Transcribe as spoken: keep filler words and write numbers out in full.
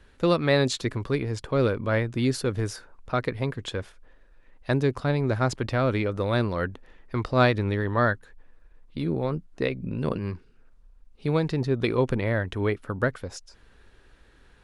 Philip managed to complete his toilet by the use of his pocket handkerchief, and declining the hospitality of the landlord, implied in the remark, "You won't take nothin'." He went into the open air to wait for breakfast.